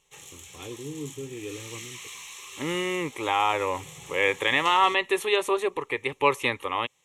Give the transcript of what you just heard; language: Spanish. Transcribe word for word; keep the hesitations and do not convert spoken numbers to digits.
Algo, socio, yo les hago mente. Mmm, claro. Pues tenemos más mente suya, socio, porque diez por ciento, ¿no?